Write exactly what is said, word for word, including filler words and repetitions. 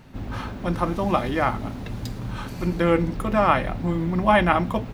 มันทำต้องหลายอย่างอ่ะมันเดินก็ได้อ่ะมึงมันว่ายน้ำก็